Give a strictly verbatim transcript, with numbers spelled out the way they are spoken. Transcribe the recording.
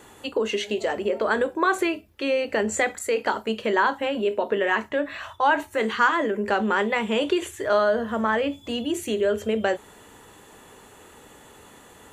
की कोशिश की जा रही है। तो अनुपमा से के कंसेप्ट से काफ़ी खिलाफ है ये पॉपुलर एक्टर, और फिलहाल उनका मानना है कि आ, हमारे टीवी सीरियल्स में बद